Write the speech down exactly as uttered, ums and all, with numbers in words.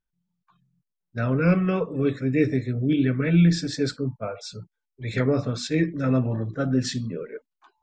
Da un anno voi credete che William Ellis sia scomparso, richiamato a sé dalla volontà del Signore.